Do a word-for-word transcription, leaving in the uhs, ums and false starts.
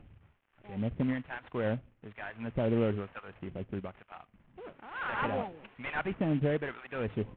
Okay, next time you're in Times Square, there's guys on the side of the road who will sell those to you for like three bucks a pop. Oh. Check it out. It may not be sanitary, but it really delicious.